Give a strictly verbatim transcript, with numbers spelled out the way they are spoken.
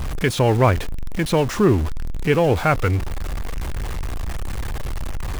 It's all right. It's all true. It all happened.